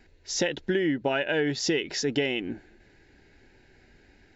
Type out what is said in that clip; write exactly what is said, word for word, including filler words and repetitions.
Set blue by oh six again.